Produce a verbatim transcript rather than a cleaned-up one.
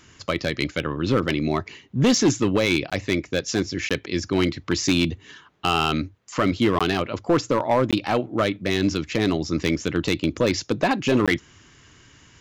by typing Federal Reserve anymore. This is the way I think that censorship is going to proceed um, from here on out. Of course, there are the outright bans of channels and things that are taking place, but that generates